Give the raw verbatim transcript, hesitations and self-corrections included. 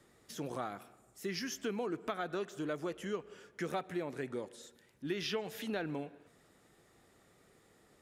sont rares. C'est justement le paradoxe de la voiture que rappelait André Gorz. Les gens, finalement,